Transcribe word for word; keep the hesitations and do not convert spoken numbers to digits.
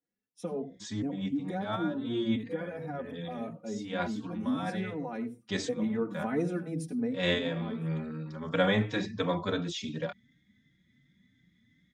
sì, litigare, eh, sia sul mare che sulla terra. Ehm, ma veramente devo ancora decidere.